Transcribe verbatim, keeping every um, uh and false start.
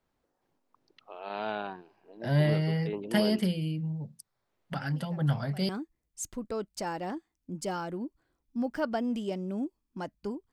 À, Ờ, cũng là thuộc tên giống thế mình. thì bạn cho mình hỏi cái ಸ್ಫುಟೋಚ್ಚಾರ, ಜಾರು, ಮುಖಬಂದಿಯನ್ನು ಮತ್ತು